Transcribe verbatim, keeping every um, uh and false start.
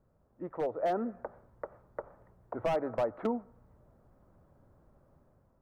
equals n divided by two.